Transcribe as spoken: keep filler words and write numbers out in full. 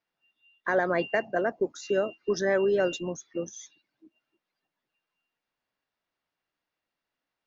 A la meitat de la cocció poseu-hi els musclos.